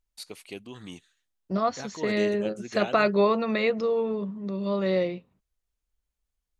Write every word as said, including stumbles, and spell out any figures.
Acho que eu fiquei a dormir. Até Nossa, acordei de você se madrugada. apagou no meio do do rolê aí.